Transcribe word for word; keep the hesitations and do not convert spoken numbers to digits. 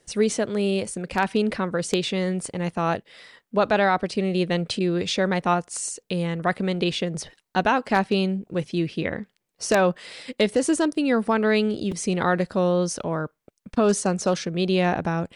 recently, some caffeine conversations, and I thought, what better opportunity than to share my thoughts and recommendations about caffeine with you here. So if this is something you're wondering, you've seen articles or posts on social media about